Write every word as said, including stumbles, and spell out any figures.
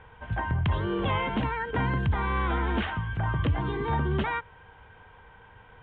Fingers down my spine, girl, you look my